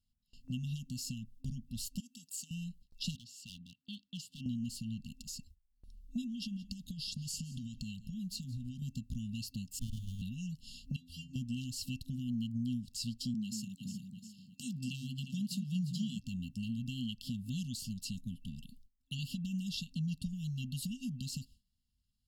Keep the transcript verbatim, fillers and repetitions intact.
Намагатися пропустити це через себе і істинно насолодитися. Ми можемо також наслідувати японців, говорити про вистій церемоніал, необхідний для святкування днів цвітіння сакури. Так, для японців він діятиме для людей, які виросли в цій культурі. Але хіба наше імітування дозволить досягти